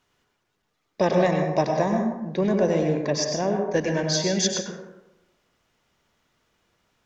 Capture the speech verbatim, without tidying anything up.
Parlem, per tant, d'un aparell orquestral de dimensions